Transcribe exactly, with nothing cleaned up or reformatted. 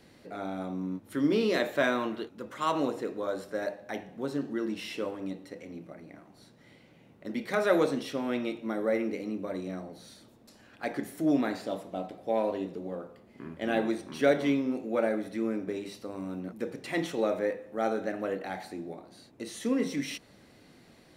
Um, for me, I found the problem with it was that I wasn't really showing it to anybody else. And because I wasn't showing it, my writing to anybody else, I could fool myself about the quality of the work. Mm-hmm. And I was judging what I was doing based on the potential of it rather than what it actually was. As soon as you sh